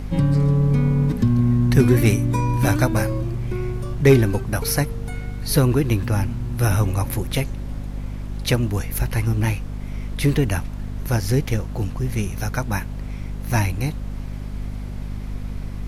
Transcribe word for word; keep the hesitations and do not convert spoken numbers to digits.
Thưa quý vị và các bạn, đây là mục đọc sách do Nguyễn Đình Toàn và Hồng Ngọc phụ trách. Trong buổi phát thanh hôm nay, chúng tôi đọc và giới thiệu cùng quý vị và các bạn vài nét